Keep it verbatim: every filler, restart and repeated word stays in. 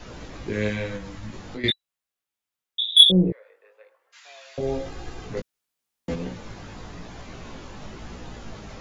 then we